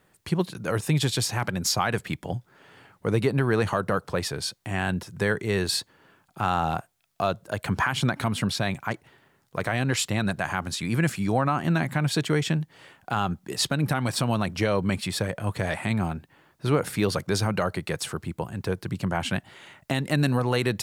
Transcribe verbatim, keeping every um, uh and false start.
people or things just, just happen inside of people where they get into really hard, dark places. And there is uh, a, a compassion that comes from saying, I like, I understand that that happens to you. Even if you're not in that kind of situation, um, spending time with someone like Job makes you say, okay, hang on. This is what it feels like. This is how dark it gets for people, and to, to be compassionate. And and then related